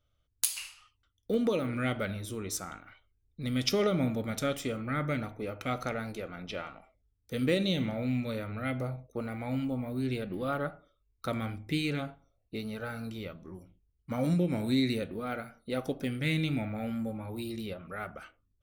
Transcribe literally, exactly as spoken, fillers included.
Umbo la mraba ni nzuri sana. Nimechora maumbo matatu ya mraba na kuyapaka rangi ya manjano. Pembeni ya maumbo ya mraba kuna maumbo mawili ya duara kama mpira yenye rangi ya bluu. Maumbo mawili ya duara yako pembeni mwa maumbo mawili ya mraba.